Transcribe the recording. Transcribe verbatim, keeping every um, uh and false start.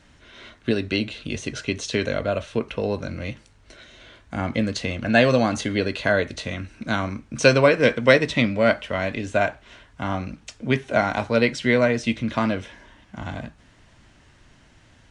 really big year six kids too. They were about a foot taller than me um, in the team, and they were the ones who really carried the team. Um, so the way the, the way the team worked, right, is that um, with uh, athletics relays, you can kind of uh,